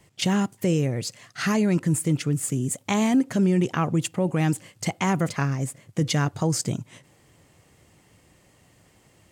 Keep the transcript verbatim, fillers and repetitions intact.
job fairs, hiring constituencies, and community outreach programs to advertise the job posting.